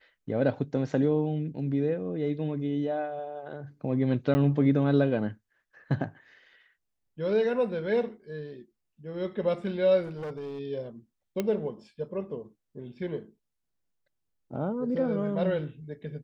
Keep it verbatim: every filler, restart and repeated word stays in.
Y ahora justo me salió un, un video y ahí como que ya, como que me entraron un poquito más las ganas. Yo de ganas de ver, eh, yo veo que va a salir la, la de um, Thunderbolts ya pronto en el cine. Ah, Esa mira, de, de no. Marvel, de que se